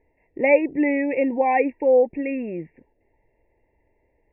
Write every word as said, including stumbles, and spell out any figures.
Lay blue in Y four, please.